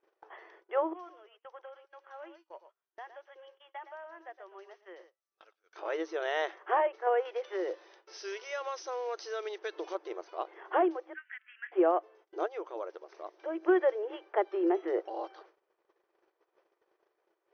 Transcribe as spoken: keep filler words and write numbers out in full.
両方のいいとこ取りの可愛い子、ダントツ人気ナンバーワンだと思います。可愛いですよね。はい、可愛いです。杉山さんはちなみにペットを飼っていますか？はい、もちろん飼っていますよ。何を飼われてますか？トイプードルにひき飼っています。ああ、